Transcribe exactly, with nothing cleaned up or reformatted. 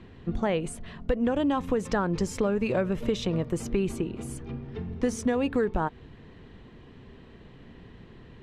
in place, but not enough was done to slow the overfishing of the species. The snowy grouper